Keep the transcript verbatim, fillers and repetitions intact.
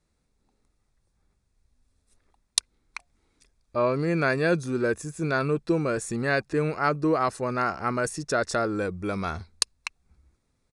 Mina nye du le titina nuto me si miate ŋu ado afɔ na amesitsatsa le blema.